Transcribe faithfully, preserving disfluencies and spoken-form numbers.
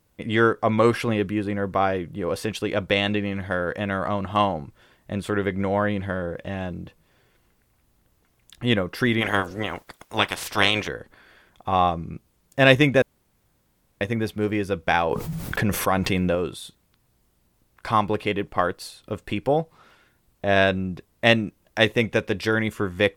you're emotionally abusing her by, you know, essentially abandoning her in her own home and sort of ignoring her and, you know, treating her, you know, like a stranger. Um, and I think that, I think this movie is about confronting those complicated parts of people. And, and I think that the journey for Vic